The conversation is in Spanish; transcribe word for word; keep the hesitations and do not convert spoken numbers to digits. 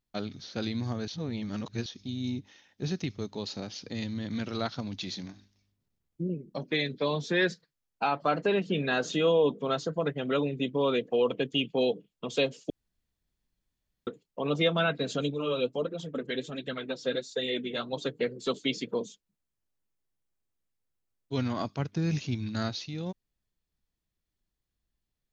al- salimos a veces y mano que es, y ese tipo de cosas eh, me, me relaja muchísimo. Mm, Ok, entonces, aparte del gimnasio, ¿tú no haces, por ejemplo, algún tipo de deporte tipo, no sé, o no te llama la atención ninguno de los deportes o prefieres únicamente hacer ese, digamos, ejercicios físicos? Bueno, aparte del gimnasio,